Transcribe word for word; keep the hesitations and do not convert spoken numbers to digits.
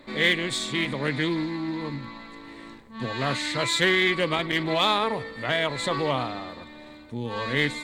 et le cidre doux, pour la chasser de ma mémoire vers le savoir, pour les